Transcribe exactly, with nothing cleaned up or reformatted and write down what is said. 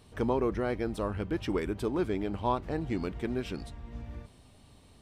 Komodo dragons are habituated to living in hot and humid conditions.